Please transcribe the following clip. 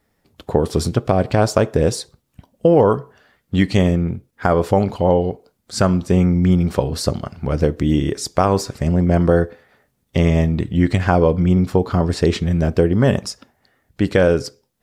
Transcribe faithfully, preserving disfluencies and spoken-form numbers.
of course, listen to podcasts like this, or you can have a phone call, something meaningful with someone, whether it be a spouse, a family member, and you can have a meaningful conversation in that thirty minutes. Because